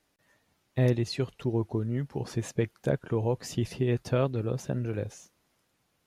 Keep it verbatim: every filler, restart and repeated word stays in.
Elle est surtout reconnue pour ses spectacles au Roxy Theatre de Los Angeles.